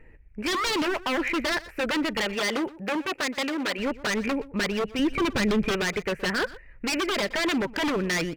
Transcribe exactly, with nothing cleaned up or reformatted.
జిల్లాలో ఔషధ, సుగంధ ద్రవ్యాలు, దుంప పంటలు మరియు పండ్లు మరియు పీచులు పండించే వాటితో సహా వివిధ రకాల మొక్కలు ఉన్నాయి.